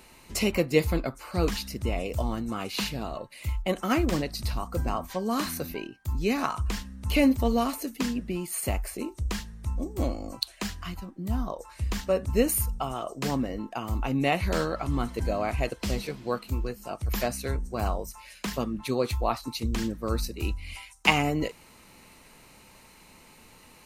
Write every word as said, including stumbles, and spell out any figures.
take a different approach today on my show. And I wanted to talk about philosophy. Yeah. Can philosophy be sexy? Mm, I don't know. But this uh, woman, um, I met her a month ago. I had the pleasure of working with uh, Professor Wells from George Washington University. And